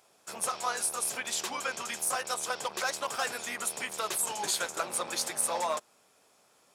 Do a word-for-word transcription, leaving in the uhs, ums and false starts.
Sag mal, ist das für dich cool, wenn du die Zeit hast, schreib doch gleich noch einen Liebesbrief dazu. Ich werd langsam richtig sauer.